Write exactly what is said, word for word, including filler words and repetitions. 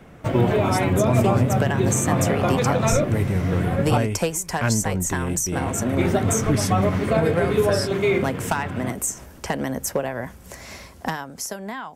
Influenced but on the sensory details. The taste, touch, sight, sound, smells, and movements. We wrote for like five minutes, ten minutes, whatever. Um, so now